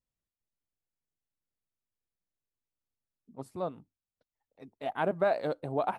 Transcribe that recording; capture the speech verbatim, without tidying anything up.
اصلا عارف بقى هو